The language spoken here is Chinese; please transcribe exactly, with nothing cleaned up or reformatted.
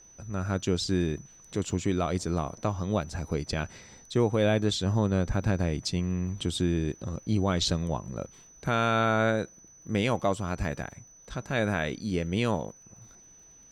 那他就是就出去捞，一直捞到很晚才回家。结果回来的时候呢，他太太已经就是呃意外身亡了。他没有告诉他太太，他太太也没有